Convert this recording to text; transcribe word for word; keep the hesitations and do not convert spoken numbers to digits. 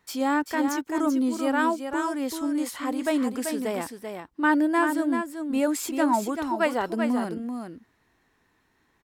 थिया कान्चीपुरमनि जेरावबो रेशमनि सारि बायनो गोसो जाया, मानोना जों बेयाव सिगाङावबो थगायजादोंमोन।